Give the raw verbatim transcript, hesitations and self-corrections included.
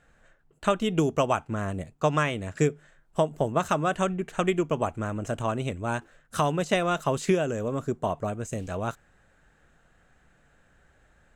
เท่าที่ดูประวัติมาเนี่ยก็ไม่นะคือผมผมว่าคำว่าเท่าเท่าที่ดูประวัติมามันสะท้อนให้เห็นว่าเขาไม่ใช่ว่าเขาเชื่อเลยว่ามันคือปอบ ร้อยเปอร์เซ็นต์ แต่ว่า